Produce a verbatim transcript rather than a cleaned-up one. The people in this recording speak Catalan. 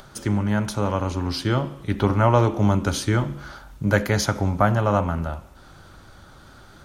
testimoniança de la resolució i torneu la documentació de què s'acompanya la demanda.